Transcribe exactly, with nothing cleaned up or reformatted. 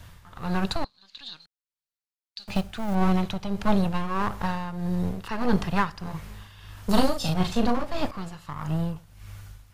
Allora, tu l'altro giorno hai detto che tu nel tuo tempo libero ehm, fai volontariato. Volevo chiederti dove e cosa fai.